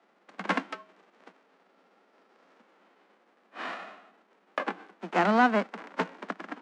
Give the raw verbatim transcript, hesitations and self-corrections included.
You gotta love it.